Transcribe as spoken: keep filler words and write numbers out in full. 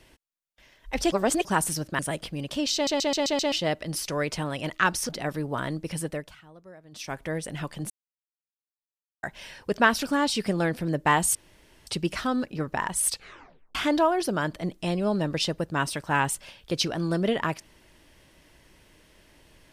I've taken recent classes with men like communication, and storytelling, and absolutely everyone because of their caliber of instructors and how consistent they are. With Masterclass, you can learn from the best to become your best. ten dollars a month, an annual membership with Masterclass gets you unlimited access